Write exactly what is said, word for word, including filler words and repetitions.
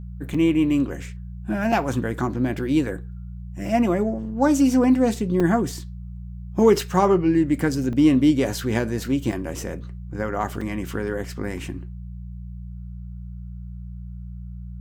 or Canadian English. Uh, that wasn't very complimentary either. Anyway, why is he so interested in your house? Oh, it's probably because of the B and B guests we had this weekend, I said, without offering any further explanation.